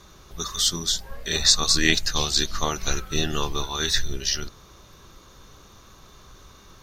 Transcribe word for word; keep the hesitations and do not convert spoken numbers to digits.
بخصوص احساس یک تازهکار در بین نابغههای تکنولوژی رو دارم.